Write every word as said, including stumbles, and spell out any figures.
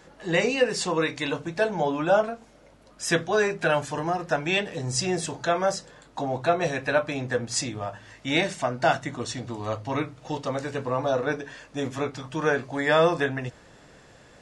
Leí sobre que el hospital modular se puede transformar también en sí en sus camas como camas de terapia intensiva. Y es fantástico, sin duda, por justamente este programa de red de infraestructura del cuidado del Ministerio.